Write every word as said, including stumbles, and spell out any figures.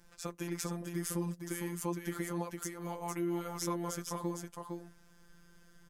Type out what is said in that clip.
Samtidigt liksom det är fullt, det är fullt i schemat, har du samma situation, situation.